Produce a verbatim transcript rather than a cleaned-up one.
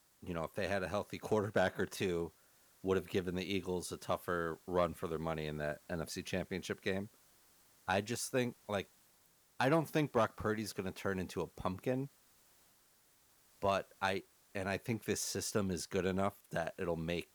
you know, if they had a healthy quarterback or two, would have given the Eagles a tougher run for their money in that N F C Championship game. I just think, like, I don't think Brock Purdy's going to turn into a pumpkin, but I, and I think this system is good enough that it'll make